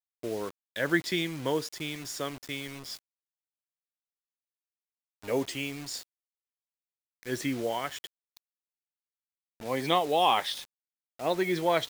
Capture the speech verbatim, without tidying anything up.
for every team, most teams, some teams, no teams. Is he washed? Well, he's not washed. I don't think he's washed